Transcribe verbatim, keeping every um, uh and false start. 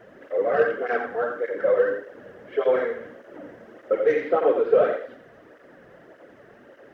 a large map marked in color showing at least some of the sites.